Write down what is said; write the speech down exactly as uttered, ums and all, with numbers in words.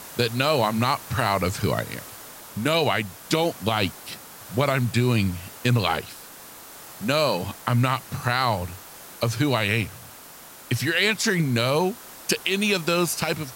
that, no, I'm not proud of who I am. No, I don't like what I'm doing in life. No, I'm not proud of who I am. If you're answering no to any of those type of